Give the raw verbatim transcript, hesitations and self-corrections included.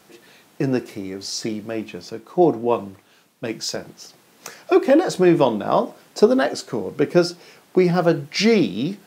in the key of C major. So chord one makes sense. Okay, let's move on now to the next chord, because we have a G